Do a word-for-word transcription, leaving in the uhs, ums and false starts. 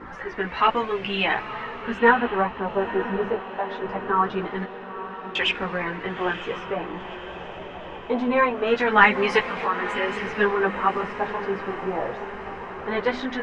has been Pablo Munguia, who's now the director of Berkeley's Music Production Technology and Research Program in Valencia, Spain. Engineering major live music performances has been one of Pablo's specialties for years. In addition to